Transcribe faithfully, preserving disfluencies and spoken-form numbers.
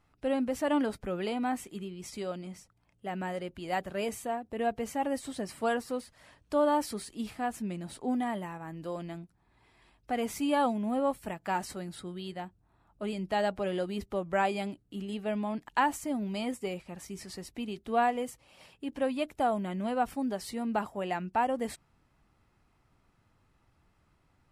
Pero empezaron los problemas y divisiones. La Madre Piedad reza, pero a pesar de sus esfuerzos, todas sus hijas menos una la abandonan. Parecía un nuevo fracaso en su vida. Orientada por el obispo Brian y Livermore, hace un mes de ejercicios espirituales y proyecta una nueva fundación bajo el amparo de su